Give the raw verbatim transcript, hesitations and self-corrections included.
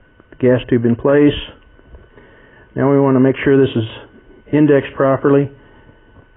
the gas tube in place. Now we want to make sure this is indexed properly.